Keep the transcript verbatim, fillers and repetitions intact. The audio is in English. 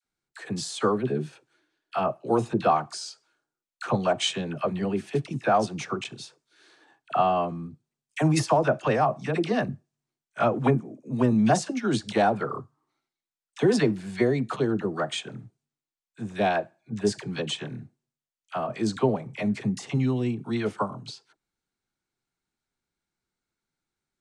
conservative, uh, Orthodox collection of nearly fifty thousand churches. Um, and we saw that play out yet again. Uh, when, when messengers gather, there is a very clear direction that this convention uh, is going and continually reaffirms.